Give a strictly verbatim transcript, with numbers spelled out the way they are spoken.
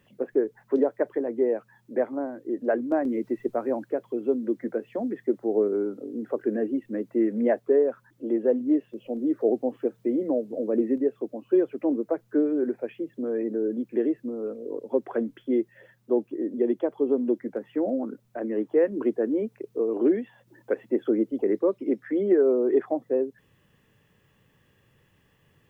Parce qu'il faut dire qu'après la guerre, Berlin et l'Allemagne a été séparée en quatre zones d'occupation, puisque pour euh, une fois que le nazisme a été mis à terre, les Alliés se sont dit il faut reconstruire ce pays, mais on, on va les aider à se reconstruire. Surtout, on ne veut pas que le fascisme et le, l'hitlérisme reprennent pied. Donc, il y avait quatre zones d'occupation, américaines, britanniques, euh, russes, enfin c'était soviétique à l'époque, et puis euh, et françaises.